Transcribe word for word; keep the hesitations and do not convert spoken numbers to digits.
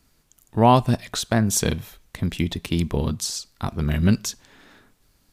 rather expensive computer keyboards at the moment.